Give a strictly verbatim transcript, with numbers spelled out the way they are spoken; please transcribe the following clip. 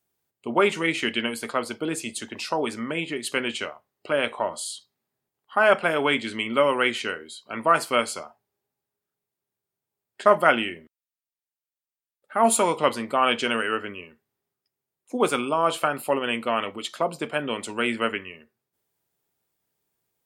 The wage ratio denotes the club's ability to control its major expenditure, player costs. Higher player wages mean lower ratios, and vice versa. Club value. How soccer clubs in Ghana generate revenue. Football has a large fan following in Ghana which clubs depend on to raise revenue.